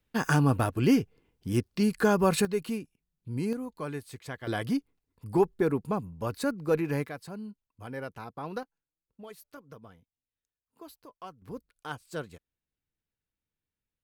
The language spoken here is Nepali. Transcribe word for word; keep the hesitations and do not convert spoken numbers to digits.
आमाबाबुले यतिका वर्षदेखि मेरो कलेज शिक्षाका लागि गोप्य रूपमा बचत गरिरहेका छन् भनेर थाहा पाउँदा म स्तब्ध भएँ। कस्तो अद्भुत आश्चर्य!